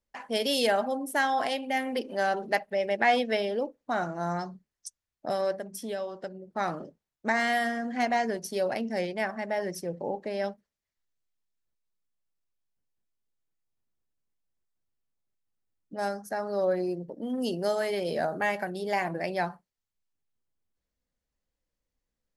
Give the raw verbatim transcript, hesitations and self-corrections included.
Thế thì ờ, hôm sau em đang định ờ, đặt vé máy bay về lúc khoảng ờ, ờ, tầm chiều, tầm khoảng ba hai ba giờ chiều, anh thấy nào, hai ba giờ chiều có ok không? Vâng, xong rồi cũng nghỉ ngơi để ờ, mai còn đi làm được anh nhỉ?